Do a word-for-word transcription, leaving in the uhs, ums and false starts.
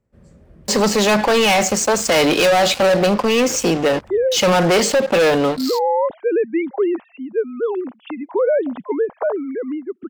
Se você já conhece essa série, eu acho que ela é bem conhecida. Chama The Sopranos. Ela é bem conhecida, não tive coragem de começar ainda, amiga,